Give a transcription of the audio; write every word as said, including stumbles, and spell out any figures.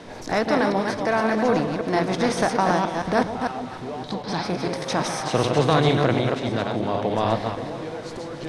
A je to nemoc, která nebolí. Nevždy se ale dá to zachytit včas. S rozpoznáním prvních příznaků má pomáhat